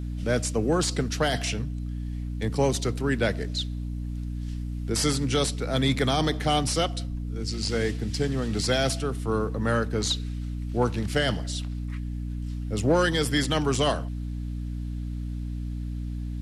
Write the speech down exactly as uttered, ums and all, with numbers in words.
That's the worst contraction in close to three decades. This isn't just an economic concept. This is a continuing disaster for America's working families. As worrying as these numbers are,